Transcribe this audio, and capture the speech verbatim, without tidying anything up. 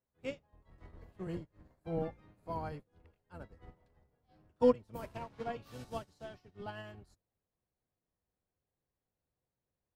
Hit three, four, five, and a bit. According to my calculations, like to say I should land